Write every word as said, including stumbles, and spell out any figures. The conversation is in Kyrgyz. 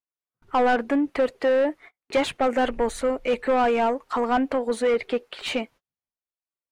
Алардын төртөө жаш балдар болсо, экөө аял, калган тогузу эркек киши.